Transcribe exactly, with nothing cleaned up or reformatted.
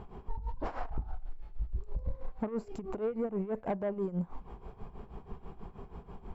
русский трейлер век адалин